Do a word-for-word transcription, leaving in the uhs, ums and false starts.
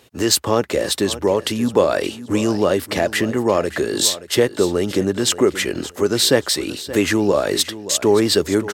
This podcast is brought to you by Real Life Captioned Eroticas. Check the link in the description for the sexy, visualized stories of your